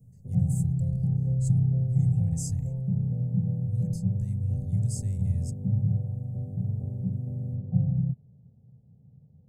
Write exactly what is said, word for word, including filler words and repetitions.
You know fuck all. So what do you want me to say? What they want you to say is...